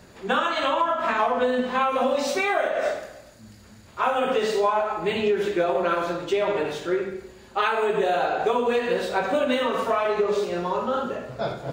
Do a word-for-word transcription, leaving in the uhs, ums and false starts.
Not in our power, but in the power of the Holy Spirit. I learned this a lot many years ago when I was in the jail ministry. I would uh, go witness. I put them in on Friday, go see them on Monday.